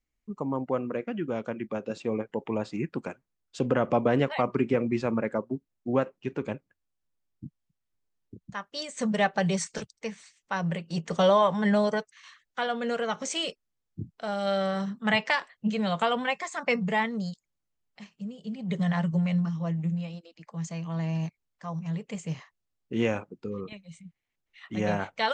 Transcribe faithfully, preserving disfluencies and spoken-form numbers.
kemampuan mereka juga akan dibatasi oleh populasi itu kan. Seberapa banyak pabrik yang bisa mereka bu buat gitu kan. Tapi seberapa destruktif pabrik itu? Kalau menurut kalau menurut aku sih uh, mereka gini loh, kalau mereka sampai berani eh ini ini dengan argumen bahwa dunia ini dikuasai oleh kaum elitis ya. Iya, betul. Iya gak sih? Oke, Iya. kalau